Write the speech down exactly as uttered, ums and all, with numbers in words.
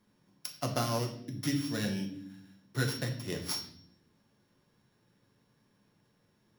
about different perspectives.